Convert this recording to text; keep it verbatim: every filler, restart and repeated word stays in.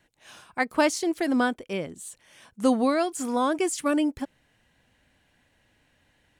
Our question for the month is, the world's longest running...